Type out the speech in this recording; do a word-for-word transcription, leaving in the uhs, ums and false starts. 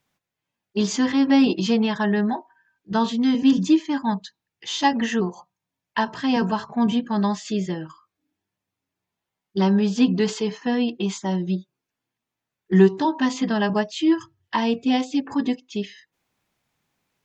Il se réveille généralement dans une ville différente chaque jour, après avoir conduit pendant six heures. La musique de ses feuilles est sa vie. Le temps passé dans la voiture a été assez productif.